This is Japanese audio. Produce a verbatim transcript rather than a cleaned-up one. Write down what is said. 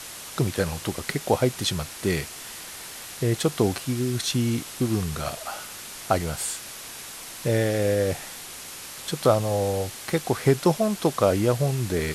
みたいな音が結構入ってしまって、えー、ちょっとお聞き苦しい部分があります。えー、ちょっとあの結構ヘッドホンとかイヤホンで